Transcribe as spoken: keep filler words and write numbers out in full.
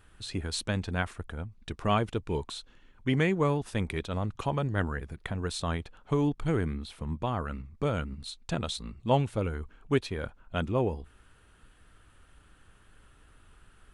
he has spent in Africa, deprived of books, we may well think it an uncommon memory that can recite whole poems from Byron, Burns, Tennyson, Longfellow, Whittier, and Lowell.